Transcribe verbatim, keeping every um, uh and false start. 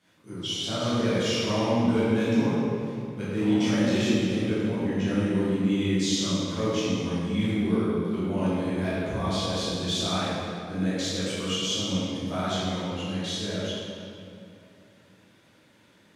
It was sounds like you had a strong, good mentor, but then you transitioned. You came to a point in your journey where you needed some coaching, where you were the one who had to process and decide the next steps versus someone advising you on those next steps.